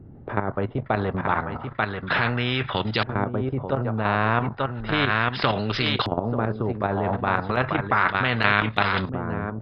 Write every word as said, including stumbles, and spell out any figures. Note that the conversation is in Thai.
พาไปที่ปาเลมบังครั้งนี้ผมจะพาไปที่ต้นน้ำที่ส่งสิ่งของมาสู่ปาเลมบังและที่ปากแม่น้ำปาเลมบัง